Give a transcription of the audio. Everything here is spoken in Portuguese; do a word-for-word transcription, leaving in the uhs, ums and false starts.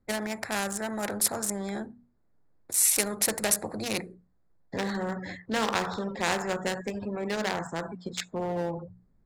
na minha casa, morando sozinha, se eu, não, se eu tivesse pouco dinheiro. Aham. Não, aqui em casa eu até tenho que melhorar, sabe? Que tipo,